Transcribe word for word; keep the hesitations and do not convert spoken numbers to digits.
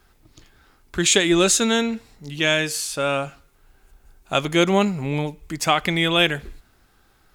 Appreciate you listening. You guys uh, have a good one, and we'll be talking to you later.